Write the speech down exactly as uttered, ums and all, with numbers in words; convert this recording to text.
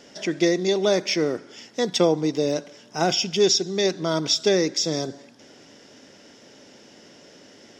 pastor gave me a lecture and told me that I should just admit my mistakes and